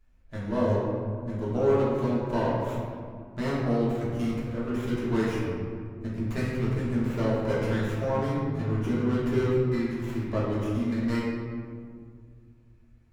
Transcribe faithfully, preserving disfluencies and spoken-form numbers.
And lo, in the Lord of his own thoughts, man holds the key to every situation, and contains within himself that transforming and regenerative agency by which he may make